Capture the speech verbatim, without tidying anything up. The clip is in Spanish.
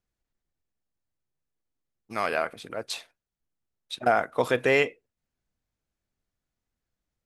No, ya casi lo ha hecho. O sea, cógete.